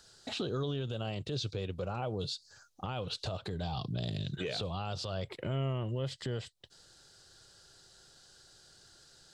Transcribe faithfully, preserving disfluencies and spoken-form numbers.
actually earlier than I anticipated, but I was I was tuckered out, man. Yeah. So I was like, uh, let's just